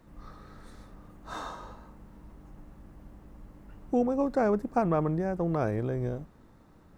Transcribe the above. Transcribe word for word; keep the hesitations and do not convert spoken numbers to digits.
กูไม่เข้าใจว่าที่ผ่านมามันแย่ตรงไหนอะไรเงี้ย